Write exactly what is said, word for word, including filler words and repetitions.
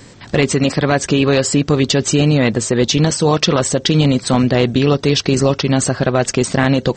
Predsjednik Hrvatske Ivo Josipović ocijenio je da se većina suočila sa činjenicom da je bilo teških zločina sa hrvatske strane tokom